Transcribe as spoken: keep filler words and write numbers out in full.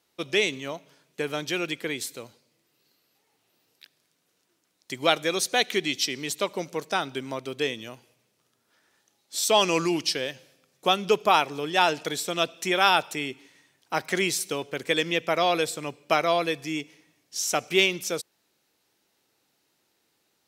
degno del Vangelo di Cristo? Ti guardi allo specchio e dici: mi sto comportando in modo degno? Sono luce? Quando parlo gli altri sono attirati a Cristo perché le mie parole sono parole di sapienza,